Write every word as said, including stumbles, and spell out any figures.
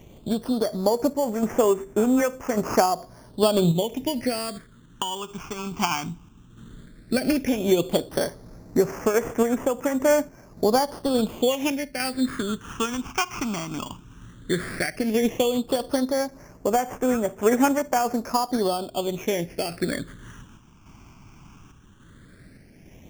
You can get multiple Russos in your print shop running multiple jobs all at the same time. Let me paint you a picture. Your first Russo printer, well, that's doing four hundred thousand sheets for an instruction manual. Your second Russo inkjet printer, well, that's doing a three hundred thousand copy run of insurance documents.